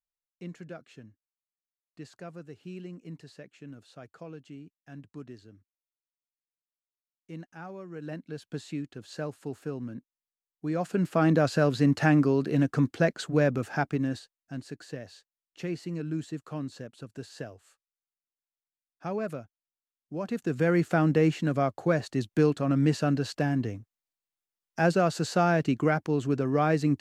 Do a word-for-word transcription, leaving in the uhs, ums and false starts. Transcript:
Introduction. Discover the healing intersection of psychology and Buddhism. In our relentless pursuit of self-fulfillment, we often find ourselves entangled in a complex web of happiness and success, chasing elusive concepts of the self. However, what if the very foundation of our quest is built on a misunderstanding? As our society grapples with a rising